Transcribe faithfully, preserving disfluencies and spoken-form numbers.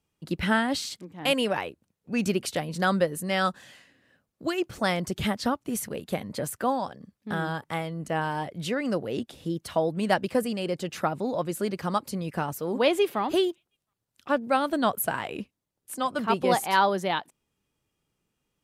Pash. Okay. Anyway, we did exchange numbers. Now, we planned to catch up this weekend, just gone. Mm. Uh, and uh, during the week, he told me that because he needed to travel, obviously, to come up to Newcastle. Where's he from? He, I'd rather not say. It's not the biggest. A couple biggest. of hours out.